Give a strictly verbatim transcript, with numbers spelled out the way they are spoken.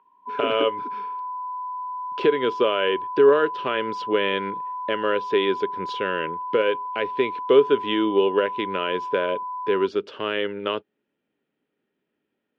Um, kidding aside, there are times when M R S A is a concern, but I think both of you will recognize that there was a time not